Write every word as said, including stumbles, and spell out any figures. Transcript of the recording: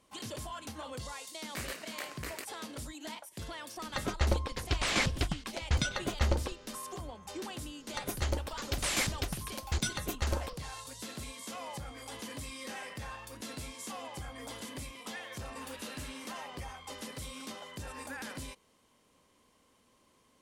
Get your party blowing right now, baby. No time to relax. Clown trying to holler with the tag. Eat that and if he ain't cheap, screw him. You ain't need that. In the bottle, no sip. Put your teeth right. What you need, so tell me what you need. I got what you need, so tell me what you need. Tell me what you need. I got what you need. Tell me what you need.